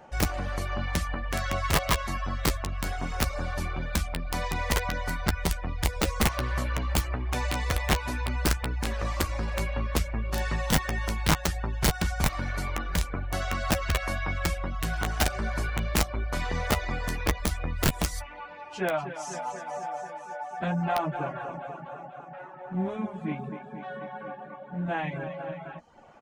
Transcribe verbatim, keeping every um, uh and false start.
Just another movie night.